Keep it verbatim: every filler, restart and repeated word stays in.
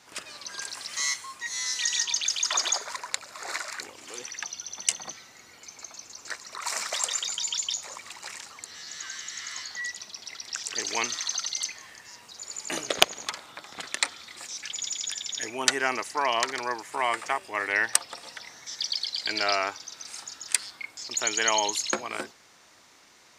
One, and one hit on the frog, and a rubber frog topwater there. And uh, sometimes they don't always want to